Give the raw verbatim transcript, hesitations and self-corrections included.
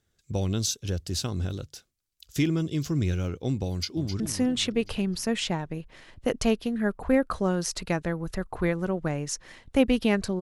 Barnens rätt i samhället. Filmen informerar om barns oro. Soon she became so shabby that taking her queer clothes together with her queer little ways, they began to